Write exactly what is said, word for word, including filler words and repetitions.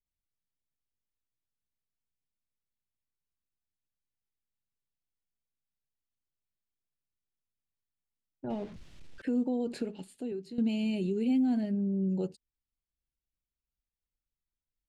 어, 그거 들어봤어? 요즘에 유행하는 것,